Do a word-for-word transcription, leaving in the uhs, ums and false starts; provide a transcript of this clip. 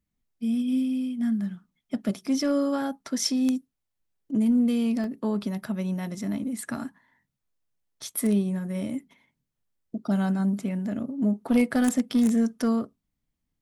ええ、なんだろう。やっぱ陸上は年、年齢が大きな壁になるじゃないですか。きついので、だからなんて言うんだろう。もうこれから先ずっと